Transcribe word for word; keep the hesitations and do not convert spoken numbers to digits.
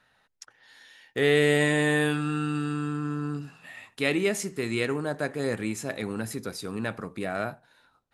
Em, ¿Qué harías si te diera un ataque de risa en una situación inapropiada?